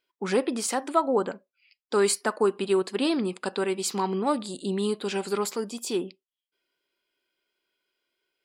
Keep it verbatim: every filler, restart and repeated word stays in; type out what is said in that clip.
уже пятьдесят два года. То есть такой период времени, в который весьма многие имеют уже взрослых детей.